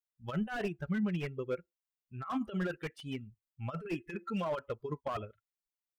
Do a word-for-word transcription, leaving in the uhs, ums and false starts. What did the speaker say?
வண்டாரி தமிழ்மணி என்பவர் நாம் தமிழர் கட்சியின் மதுரை தெற்கு மாவட்ட பொறுப்பாளர்.